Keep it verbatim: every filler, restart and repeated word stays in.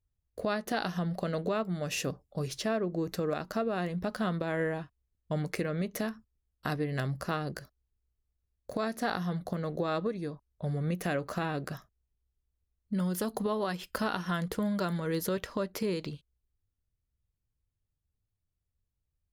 Kwata aha mukono gwa bumosho ohikye aha ruguuto rwa Kabale mpaka Mbarara omu kilomita abiri na mukaaga. Kwata aha mukono gwa buryo omu mita rukaaga. Nooza kuba wahika aha Ntungamo Resort Hotel.